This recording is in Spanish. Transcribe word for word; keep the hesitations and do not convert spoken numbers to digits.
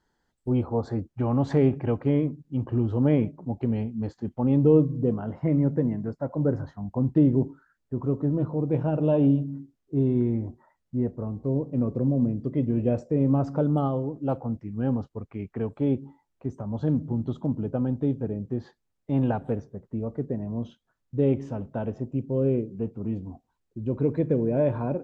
Uy, José, yo no sé, creo que incluso me, como que me, me estoy poniendo de mal genio teniendo esta conversación contigo. Yo creo que es mejor dejarla ahí eh, y de pronto en otro momento que yo ya esté más calmado la continuemos, porque creo que, que estamos en puntos completamente diferentes en la perspectiva que tenemos de exaltar ese tipo de, de turismo. Yo creo que te voy a dejar